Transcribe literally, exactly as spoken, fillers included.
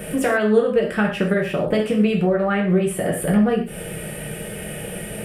things are a little bit controversial. They can be borderline racist. And I'm like,